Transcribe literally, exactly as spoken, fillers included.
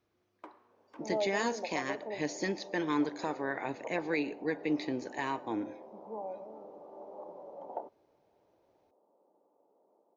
The Jazz Cat has since been on the cover of every Rippingtons album.